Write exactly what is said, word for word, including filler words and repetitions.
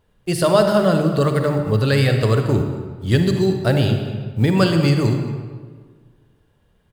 ఈ సమాధానాలు దొరకటం మొదలయ్యేంత వరకు ఎందుకు అని మిమ్మల్ని మీరు